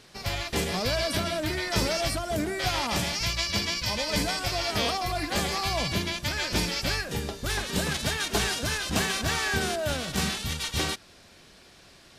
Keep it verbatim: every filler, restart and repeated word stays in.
A ver esa alegría, a ver esa alegría. Vamos bailando, vamos bailando.